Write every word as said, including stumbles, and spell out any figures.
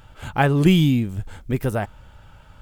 I leave because I